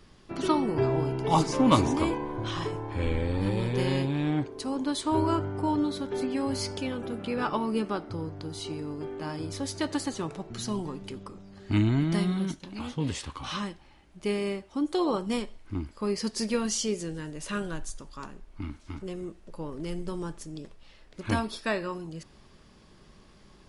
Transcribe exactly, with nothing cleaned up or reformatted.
プソン群が多いです、ね、あ、そうなんですか。はい。へー。なのでちょうど小学校の卒業式の時は仰げば尊しを歌い、そして私たちもポップソングを一曲歌いましたね。あ、そうでしたか。はい。で本当はね、うん、こういう卒業シーズンなんでさんがつとか、うんうん、年こう年度末に歌う機会が多いんです、はい。